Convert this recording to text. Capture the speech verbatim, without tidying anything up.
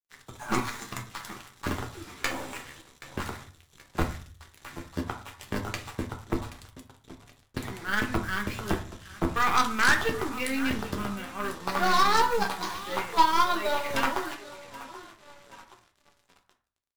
Imagine actually, bro, imagine getting into an automotive.